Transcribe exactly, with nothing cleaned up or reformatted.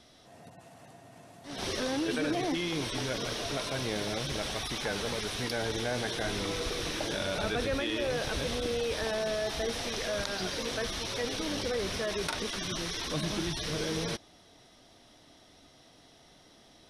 Kita nak Siti, nak, nak tanya, nak pastikan sama ada sembilan hari bulan akan uh, ada bagaimana Siti. Apa ni uh, tadi uh, apa dipastikan tu macam mana cara dia? Oh, tulis hari ni.